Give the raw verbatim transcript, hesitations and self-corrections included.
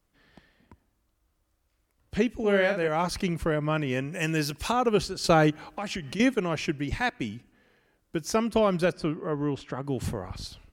People are out there asking for our money, and, and there's a part of us that say, I should give and I should be happy, but sometimes that's a, a real struggle for us.